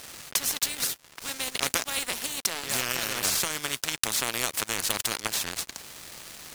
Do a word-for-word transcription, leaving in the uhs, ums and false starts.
to seduce women in the way that he does. Yeah, yeah, there's so many people signing up for this after that message.